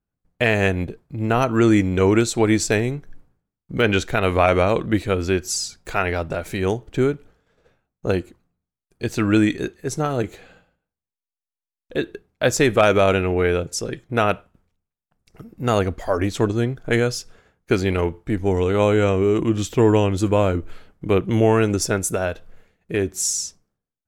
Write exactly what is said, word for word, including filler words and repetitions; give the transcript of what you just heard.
and not really notice what he's saying and just kind of vibe out because it's kind of got that feel to it. Like, it's a really, it, it's not like, it, I say vibe out in a way that's like not, not like a party sort of thing, I guess. Because, you know, people are like, oh yeah, we'll just throw it on as a vibe. But more in the sense that it's